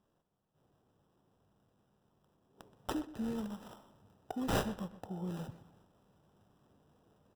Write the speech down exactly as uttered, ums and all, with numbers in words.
Кипелов, Косово поле.